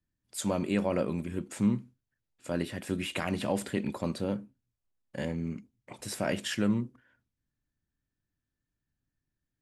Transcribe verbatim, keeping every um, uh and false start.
zu meinem E-Roller irgendwie hüpfen, weil ich halt wirklich gar nicht auftreten konnte. Ähm, Das war echt schlimm.